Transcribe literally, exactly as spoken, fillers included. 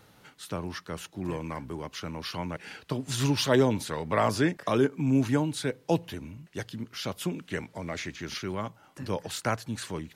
Staruszka skulona była przenoszona. To wzruszające obrazy, ale mówiące o tym, jakim szacunkiem ona się cieszyła do ostatnich swoich